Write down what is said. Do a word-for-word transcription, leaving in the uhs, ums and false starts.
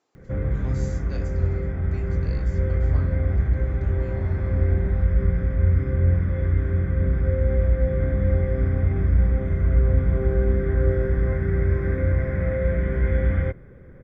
because that's the things that is quite fun to do to me.